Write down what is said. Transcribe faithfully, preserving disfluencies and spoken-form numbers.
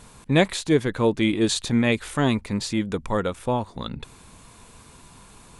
Next difficulty is to make Frank conceive the part of Falkland.